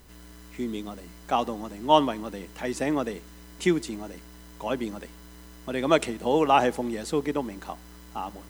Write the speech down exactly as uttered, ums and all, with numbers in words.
勸勉我哋、教導我哋、安慰我哋、提醒我哋、挑戰我哋、改變我哋。我哋咁嘅祈禱，乃係奉耶穌基督名求，阿門。